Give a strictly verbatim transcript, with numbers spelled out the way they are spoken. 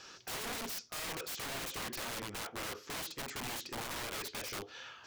elements of Star Wars storytelling that were first introduced in the holiday special